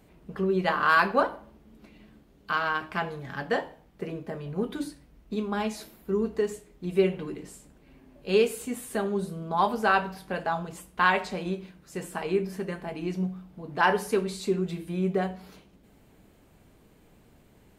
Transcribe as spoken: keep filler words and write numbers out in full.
incluir a água, a caminhada, trinta minutos, e mais frutas e verduras. Esses são os novos hábitos para dar um start aí, você sair do sedentarismo, mudar o seu estilo de vida.